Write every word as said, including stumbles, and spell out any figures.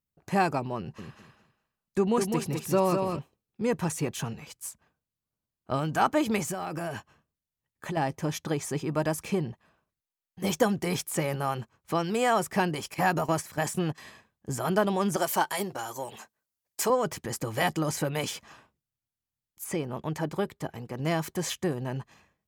Pergamon. Du musst, du musst dich nicht sorgen. sorgen. Mir passiert schon nichts. Und ob ich mich sorge? Kleitos strich sich über das Kinn. Nicht um dich, Zenon. Von mir aus kann dich Kerberos fressen, sondern um unsere Vereinbarung. Tot bist du wertlos für mich. Zenon unterdrückte ein genervtes Stöhnen.